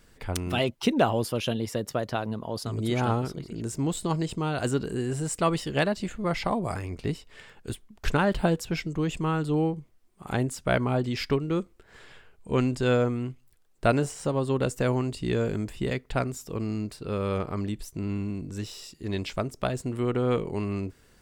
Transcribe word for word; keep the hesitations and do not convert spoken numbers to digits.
Kann Weil Kinderhaus wahrscheinlich seit zwei Tagen im Ausnahmezustand ja, ist, richtig? Ja, das muss noch nicht mal, also es ist, glaube ich, relativ überschaubar eigentlich. Es knallt halt zwischendurch mal so ein, zweimal die Stunde und ähm, dann ist es aber so, dass der Hund hier im Viereck tanzt und äh, am liebsten sich in den Schwanz beißen würde und